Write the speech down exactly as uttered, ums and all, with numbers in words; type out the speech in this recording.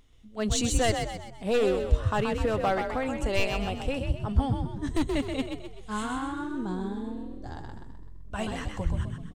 when, when she, she said, said, hey, how do you feel about recording today? I'm like, hey, I'm home. Amanda. Baila con la